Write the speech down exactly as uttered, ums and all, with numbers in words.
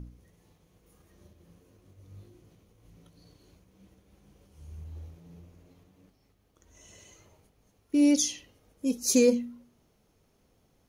bir, iki,